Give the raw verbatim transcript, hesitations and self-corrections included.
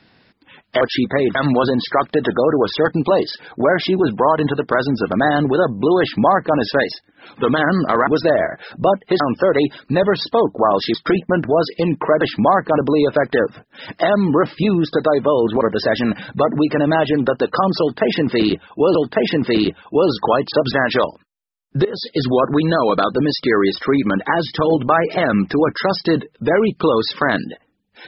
Ere she paid them was instructed to go to a certain place, where she was brought into the presence of a man with a bluish mark on his face. The man was there, but his around thirty never spoke while his treatment was incredible mark unably effective. M refused to divulge what of the session, but we can imagine that the consultation fee was, consultation fee was quite substantial. This is what we know about the mysterious treatment as told by M to a trusted, very close friend.